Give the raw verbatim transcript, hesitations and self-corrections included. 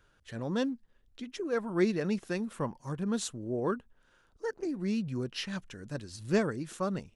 Gentlemen, did you ever read anything from Artemus Ward? Let me read you a chapter that is very funny.